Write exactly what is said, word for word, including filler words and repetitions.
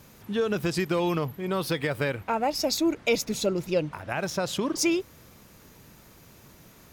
Yo necesito uno y no sé qué hacer. Adarsa Sur es tu solución. ¿Adarsa Sur? Sí.